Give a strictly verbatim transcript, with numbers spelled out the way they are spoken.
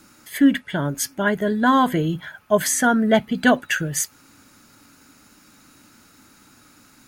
food plants by the larvae of some Lepidopterus.